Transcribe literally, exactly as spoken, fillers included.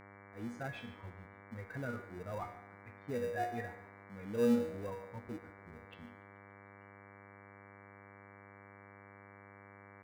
a yi sashin hagu mai kalar ɗorawa a tsakiyar da'ira mai launin ruwan purple a turanci.